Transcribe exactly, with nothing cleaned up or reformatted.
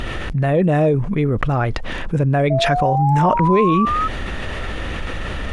"No, no," we replied, with a knowing chuckle, "not we."